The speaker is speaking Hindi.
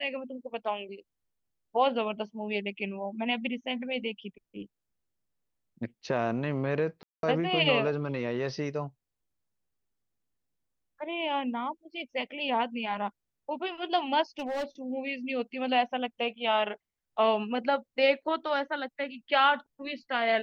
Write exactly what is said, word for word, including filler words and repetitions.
रहेगा मैं तुमको बताऊंगी। बहुत जबरदस्त मूवी है, लेकिन वो मैंने अभी रिसेंट में ही देखी थी। अच्छा, नहीं मेरे तो अभी कोई वैसे नॉलेज में नहीं आई ऐसी तो। अरे यार नाम मुझे एग्जैक्टली exactly याद नहीं आ रहा। वो भी मतलब मस्ट वॉच मूवीज नहीं होती, मतलब ऐसा लगता है कि यार अ, मतलब देखो तो ऐसा लगता है कि क्या ट्विस्ट आया